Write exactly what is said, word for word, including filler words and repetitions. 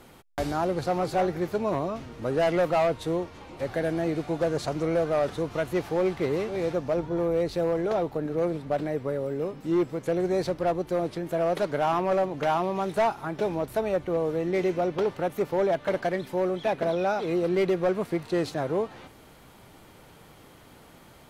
నాలుగు సంవత్సరాల క్రితము బజార్లో కావచ్చు, ఎక్కడైనా ఇరుకు గద సందుల్లో కావచ్చు, ప్రతి పోల్కి ఏదో బల్బులు వేసేవాళ్ళు, అవి కొన్ని రోజులు బర్న్ అయిపోయేవాళ్ళు. ఈ తెలుగుదేశం ప్రభుత్వం వచ్చిన తర్వాత గ్రామంలో గ్రామం అంతా అంటూ మొత్తం ఎటు ఎల్ఈడి బల్బులు ప్రతి పోల్, ఎక్కడ కరెంట్ పోల్ ఉంటే అక్కడల్లా ఎల్ఈడి బల్బు ఫిట్ చేసినారు.